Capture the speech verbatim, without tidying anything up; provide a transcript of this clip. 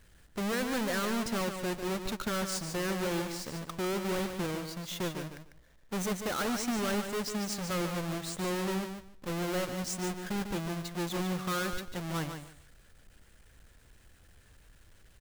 The Reverend Allen Telford looked across the bare wastes and cold white hills and shivered, as if the icy lifelessness about him were slowly or relentlessly creeping into his own heart and life.